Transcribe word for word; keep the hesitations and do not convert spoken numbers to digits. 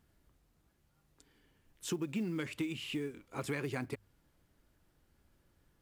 Zu Beginn möchte ich, als wäre ich ein The